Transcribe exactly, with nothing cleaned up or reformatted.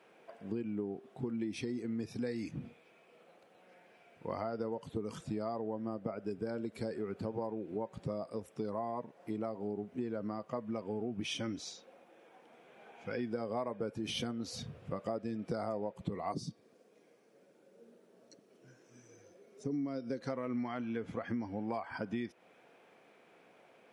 ظل كل شيء مثليه، وهذا وقت الاختيار، وما بعد ذلك يعتبر وقت اضطرار إلى غروب إلى ما قبل غروب الشمس، فإذا غربت الشمس فقد انتهى وقت العصر. ثم ذكر المؤلف رحمه الله حديث